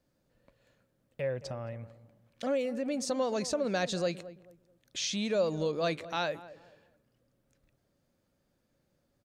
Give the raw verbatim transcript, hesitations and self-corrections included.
airtime. I mean, I mean, some of like some of the matches, like Shida look like I.